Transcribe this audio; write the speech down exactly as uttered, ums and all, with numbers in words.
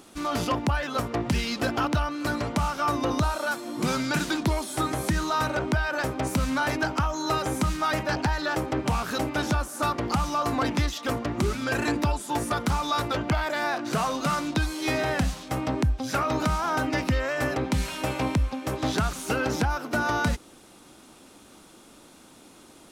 Жоқ байлық дейді адамның бағалылары, өмірдің тосын сыйлары бәрі сынайды, Алла сынайды әлі. Бақытты жасап ала алмайды ешкім, өмірің таусылса қалады бәрі. Жалған дүние, жалған екен, жақсы жағдай